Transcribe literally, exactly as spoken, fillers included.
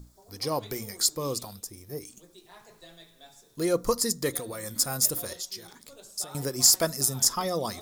the job being exposed on T V. Leo puts his dick away and turns to face Jack, saying that he spent his entire life